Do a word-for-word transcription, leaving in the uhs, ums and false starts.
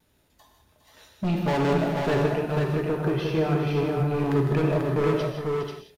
He followed Presbyterian Christianity, a liberal approach.